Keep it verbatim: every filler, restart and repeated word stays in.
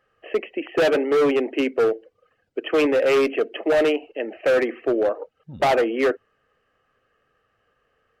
sixty-seven million people between the age of twenty and thirty-four hmm. by the year